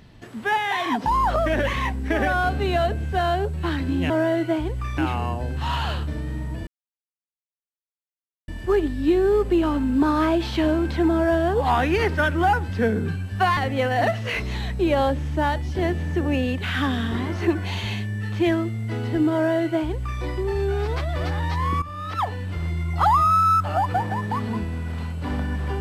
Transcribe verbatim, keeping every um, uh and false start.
Ben! Oh, Robbie, you're so funny. Tomorrow then? No. Would you be on my show tomorrow? Oh, yes, I'd love to. Fabulous. You're such a sweetheart. Till tomorrow then? Oh!